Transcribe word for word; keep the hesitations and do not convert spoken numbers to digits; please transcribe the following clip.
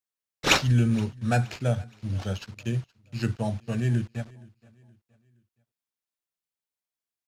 Si le mot matelas vous a choqué, je peux employer le terme